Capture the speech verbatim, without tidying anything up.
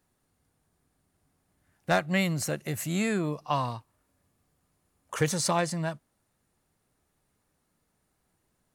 That means that if you are criticizing that